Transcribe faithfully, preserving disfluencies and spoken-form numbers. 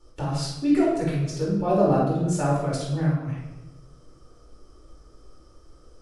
Thus, we got to Kingston by the London and South Western Railway.